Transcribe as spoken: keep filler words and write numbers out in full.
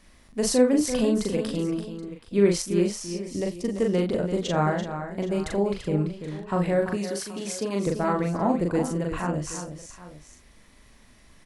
The servants came to the king. Eurystheus lifted the lid of the jar, and they told him how Heracles was feasting and devouring all the goods in the palace.